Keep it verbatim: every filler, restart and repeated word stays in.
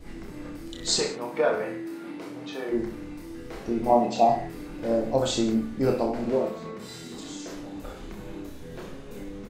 signal going to the monitor. Uh, obviously, you don't want to